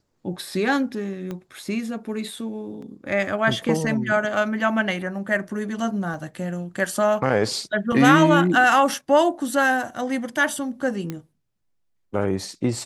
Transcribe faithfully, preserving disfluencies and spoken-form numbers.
o que sente, o que precisa, por isso é, eu acho que essa é a Então, melhor, a melhor maneira. Não quero proibi-la de nada, quero, quero só é isso. ajudá-la E a- aos poucos a, a libertar-se um bocadinho. é isso. E